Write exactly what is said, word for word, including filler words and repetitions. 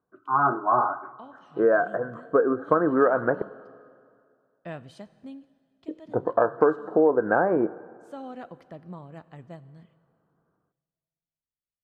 on lock. Yeah, and but it was funny. We were on Mecca. Översättning. Our first pull of the night. Sara och Dagmara är vänner.